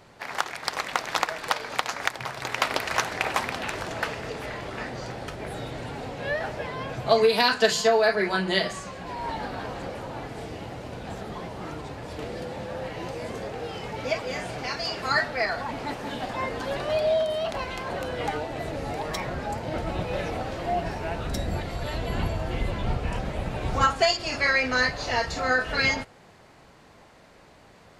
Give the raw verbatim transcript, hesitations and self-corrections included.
Oh, we have to show everyone this. It is heavy hardware. Well, thank you very much uh, to our friends.